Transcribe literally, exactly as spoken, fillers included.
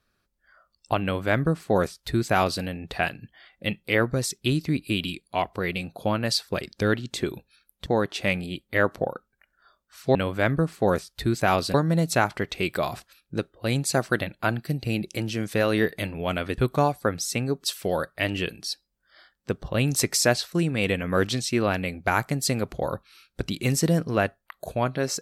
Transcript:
On November fourth, two thousand ten, an Airbus A three eighty operating Qantas Flight thirty-two toward Changi Airport. For November fourth, two thousand, four minutes after takeoff, the plane suffered an uncontained engine failure in one of its took off from Singapore's four engines. The plane successfully made an emergency landing back in Singapore, but the incident led Qantas